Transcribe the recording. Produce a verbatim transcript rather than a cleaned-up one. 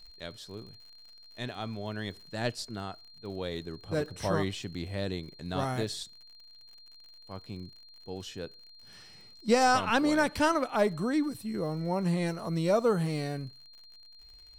Absolutely. And I'm wondering if that's not the way the Republican that Party Trump, should be heading, and not right. this fucking bullshit. Yeah, Trump I mean, way. I kind of I agree with you on one hand. On the other hand,